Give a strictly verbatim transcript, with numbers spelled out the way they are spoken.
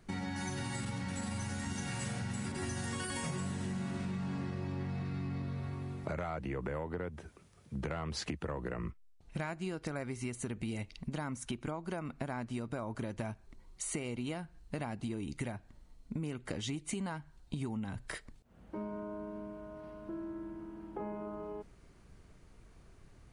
Radio Beograd, dramski program. Radio Televizije Srbije, dramski program Radio Beograda. Serija Radio igra. Milka Žicina, Junak.